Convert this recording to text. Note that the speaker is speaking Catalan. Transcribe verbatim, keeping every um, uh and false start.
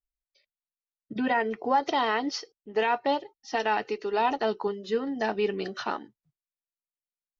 Durant quatre anys, Draper serà titular del conjunt de Birmingham.